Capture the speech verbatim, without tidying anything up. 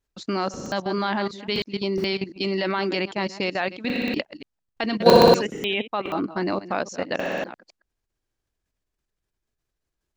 aslında bunlar hani sürekli yenile, yenilemen gereken şeyler gibi değil. Hani borsa şeyi falan hani o tarz şeyler.